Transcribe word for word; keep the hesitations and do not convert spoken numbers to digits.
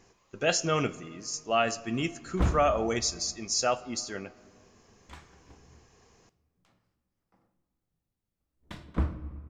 The best known of these lies beneath Kufra Oasis in southeastern